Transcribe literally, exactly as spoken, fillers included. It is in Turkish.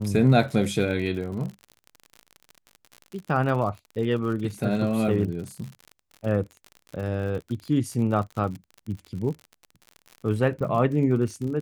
Senin aklına bir şeyler geliyor mu? Bir tane var. Ege Bir bölgesinde tane çok var mı sevilen. diyorsun? Evet. Ee, iki isimli hatta bitki bu. Özellikle Aydın yöresinde